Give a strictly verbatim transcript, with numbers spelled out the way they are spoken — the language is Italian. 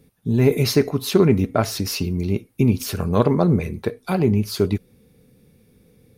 Le esecuzioni di passi simili iniziano normalmente all'inizio di